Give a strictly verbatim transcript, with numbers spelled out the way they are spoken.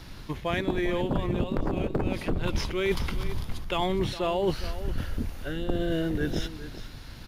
We're finally over on the other side where I can head straight down south, and it's